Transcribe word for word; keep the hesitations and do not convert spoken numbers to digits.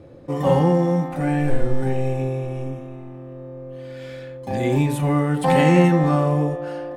Lone Prairie. These words came low